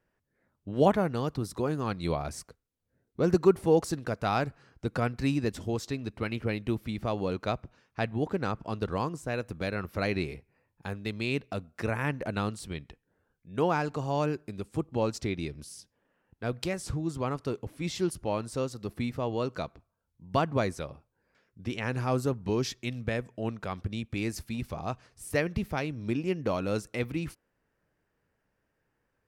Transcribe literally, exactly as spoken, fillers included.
What on earth was going on, you ask? Well, the good folks in Qatar, the country that's hosting the twenty twenty-two FIFA World Cup, had woken up on the wrong side of the bed on Friday, and they made a grand announcement. No alcohol in the football stadiums. Now guess who's one of the official sponsors of the FIFA World Cup? Budweiser. The Anheuser-Busch InBev-owned company pays FIFA seventy-five million dollars every